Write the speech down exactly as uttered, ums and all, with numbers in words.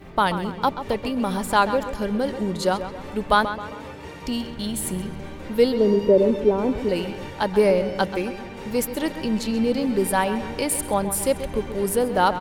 पानी अपतटीय महासागर थर्मल ऊर्जा रूपांतरण टी ई सी ਵਿਲਵਨੀਕਰਨ ਪਲਾਂਟ ਲਈ ਅਧਿਐਨ ਅਤੇ ਵਿਸਤ੍ਰਿਤ ਇੰਜੀਨੀਅਰਿੰਗ ਡਿਜ਼ਾਈਨ ਇਸ ਕਨਸੈਪਟ ਪ੍ਰਪੋਜ਼ਲ ਦਾ